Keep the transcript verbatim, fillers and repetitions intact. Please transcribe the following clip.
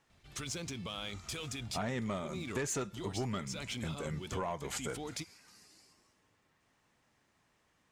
Presented by Tilted I am a desert woman and am proud of that.